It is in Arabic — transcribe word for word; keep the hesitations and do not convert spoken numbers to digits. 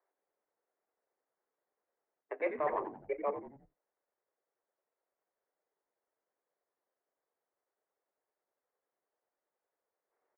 اكيد طبعا، اكيد طبعا.